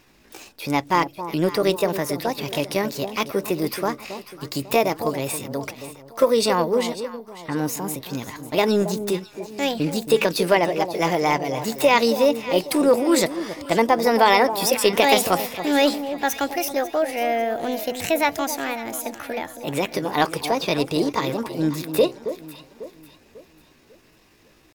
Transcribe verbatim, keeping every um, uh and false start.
Tu n'as pas une autorité en face de toi, tu as quelqu'un qui est à côté de toi et qui t'aide à progresser. Donc, corriger en rouge, à mon sens, c'est une erreur. Regarde une dictée. Oui. Une dictée, quand tu vois la, la, la, la, la dictée arriver, avec tout le rouge, t'as même pas besoin de voir la note, tu sais que c'est une catastrophe. Oui, oui. Parce qu'en plus, le rouge, euh, on y fait très attention à cette couleur. Exactement. Alors que tu vois, tu as des pays, par exemple, une dictée,